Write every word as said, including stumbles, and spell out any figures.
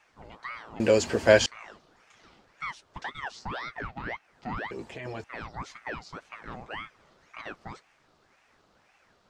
Windows Professional. It came with